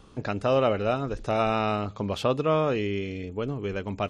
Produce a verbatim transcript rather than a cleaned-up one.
Encantado, la verdad, de estar con vosotros y, bueno, de compartir